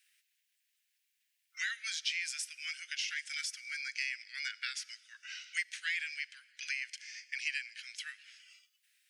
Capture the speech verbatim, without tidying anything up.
Where was Jesus, the one who could strengthen us to win the game on that basketball court? We prayed and we believed, and he didn't come through.